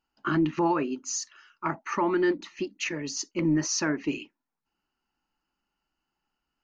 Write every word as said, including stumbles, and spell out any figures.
and voids are prominent features in the survey.